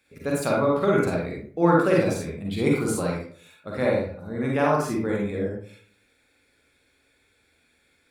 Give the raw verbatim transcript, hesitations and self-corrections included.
let's talk about prototyping or playtesting. And Jake was like, okay, I'm going to galaxy brain here.